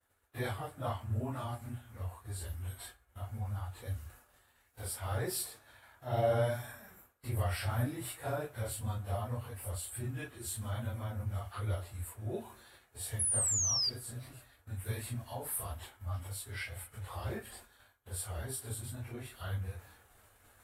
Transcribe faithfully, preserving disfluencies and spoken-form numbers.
der hat nach Monaten noch gesendet, nach Monaten. Das heißt, äh, die Wahrscheinlichkeit, dass man da noch etwas findet, ist meiner Meinung nach relativ hoch. Es hängt davon ab letztendlich, mit welchem Aufwand man das Geschäft betreibt. Das heißt, das ist natürlich eine